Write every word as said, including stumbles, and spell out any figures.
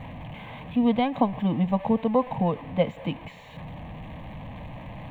He will then conclude with a quotable quote that sticks.